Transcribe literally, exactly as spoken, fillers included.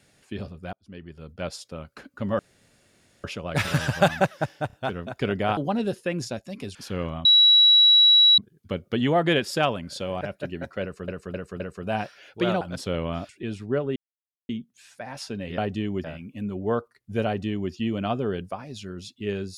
feel that that was maybe the best uh, c- commercial I could have, um, could have, could have got. One of the things I think is so. Um, But but you are good at selling, so I have to give you credit for that for that for that for that. But well, you know, so uh, is really fascinating. What I do with in the work that I do with you and other advisors is